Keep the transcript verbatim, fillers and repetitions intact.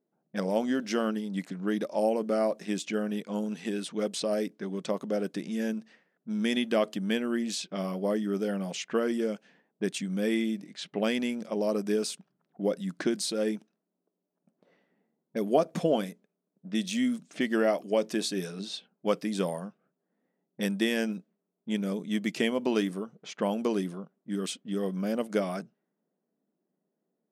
along your journey, and you can read all about his journey on his website that we'll talk about at the end. Many documentaries uh, while you were there in Australia that you made explaining a lot of this, what you could say. At what point did you figure out what this is, what these are, and then, you know, you became a believer, a strong believer. You're, you're a man of God.